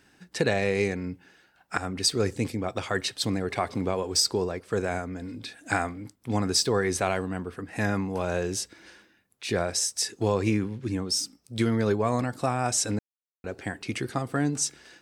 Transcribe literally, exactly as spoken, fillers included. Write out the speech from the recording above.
today. And um, just really thinking about the hardships when they were talking about what was school like for them. And um, one of the stories that I remember from him was just, well, he you know was doing really well in our class and then at a parent-teacher conference,